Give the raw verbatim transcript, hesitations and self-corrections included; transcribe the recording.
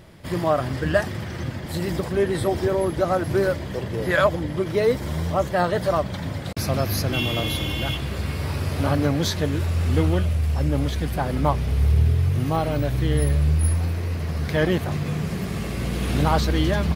كيما راه مبلع تزيدي تدخلي لي زونفيرو ديال البير في عقب بالقايد غتلقاها غير تراب. الصلاة والسلام على رسول الله. حنا عندنا المشكل الاول، عندنا مشكل تاع الماء. الماء رانا فيه كارثه من عشر ايام